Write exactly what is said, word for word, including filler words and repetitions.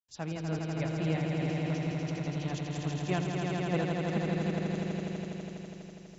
sabiendo lo que hacía y los minutos que tenía a su disposición, pero